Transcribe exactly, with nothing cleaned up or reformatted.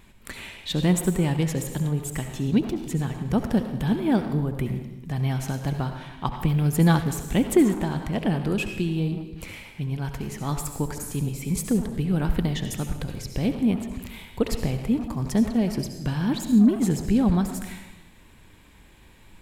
Šodien studijā viesojas analītiskā ķīmiķe, zinātņu doktora Daniela Godiņa. Daniela savā darbā apvieno zinātnes precizitāti ar radošu pieeju. Viņa ir Latvijas Valsts Koksnes ķīmijas institūta biorafinēšanas laboratorijas pētniece, kuras pētījumi koncentrējas uz bērza mizas biomasas